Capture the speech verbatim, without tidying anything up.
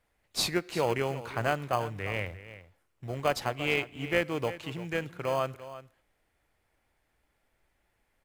지극히 어려운 가난 가운데 뭔가 자기의 입에도 넣기 힘든 그러한